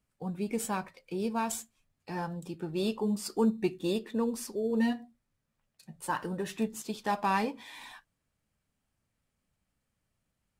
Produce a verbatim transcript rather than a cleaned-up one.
Und wie gesagt, Evas, ähm, die Bewegungs- und Begegnungsrune, unterstützt dich dabei.